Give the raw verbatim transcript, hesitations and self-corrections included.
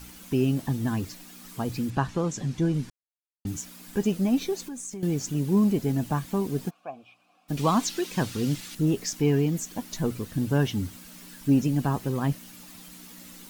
being a knight, fighting battles and doing things. But Ignatius was seriously wounded in a battle with the French, and whilst recovering he experienced a total conversion. Reading about the life